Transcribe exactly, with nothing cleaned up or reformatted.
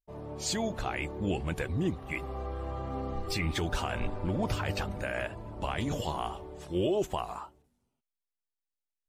修改我们的命运。请收看卢台长的白话佛法。